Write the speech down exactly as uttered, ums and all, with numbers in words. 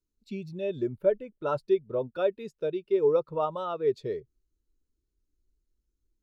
ચીજને lymphatic plastic bronchitis તરીકે ઓળખવામાં આવે છે.